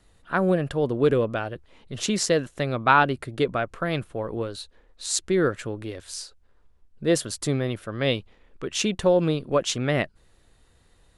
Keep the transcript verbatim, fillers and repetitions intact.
I went and told the widow about it, and she said the thing a body could get by praying for it was spiritual gifts. This was too many for me, but she told me what she meant.